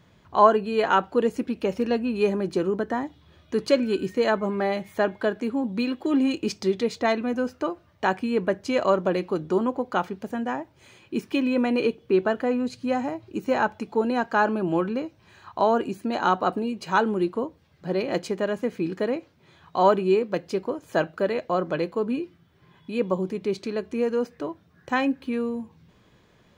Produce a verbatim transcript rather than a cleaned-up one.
और ये आपको रेसिपी कैसी लगी ये हमें ज़रूर बताएं। तो चलिए इसे अब मैं सर्व करती हूँ बिल्कुल ही स्ट्रीट स्टाइल में दोस्तों, ताकि ये बच्चे और बड़े को दोनों को काफ़ी पसंद आए। इसके लिए मैंने एक पेपर का यूज किया है। इसे आप तिकोने आकार में मोड़ लें और इसमें आप अपनी झाल मुरी को भरें, अच्छी तरह से फील करें और ये बच्चे को सर्व करें और बड़े को भी। ये बहुत ही टेस्टी लगती है दोस्तों। Thank you.